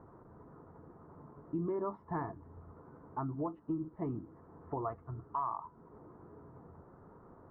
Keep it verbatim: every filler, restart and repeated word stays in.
He made us stand and watch him paint for like an hour.